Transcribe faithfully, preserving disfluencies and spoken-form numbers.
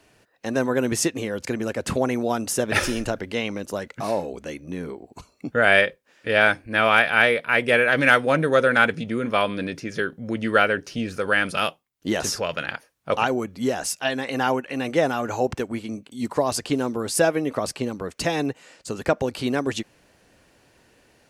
And then we're going to be sitting here. It's going to be like a twenty-one seventeen type of game. And it's like, oh, they knew. Right. Yeah. No, I, I, I get it. I mean, I wonder whether or not if you do involve them in the teaser, would you rather tease the Rams up yes. to twelve and a half? Okay. I would, yes. And and I would, and again, I would hope that we can, you cross a key number of seven, you cross a key number of ten. So there's a couple of key numbers. You